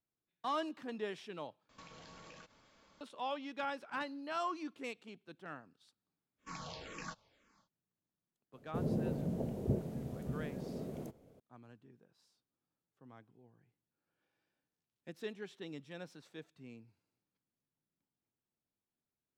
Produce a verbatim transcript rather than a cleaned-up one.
Unconditional. All you guys, I know you can't keep the terms. But God says, by grace, I'm going to do this for my glory. It's interesting in Genesis fifteen.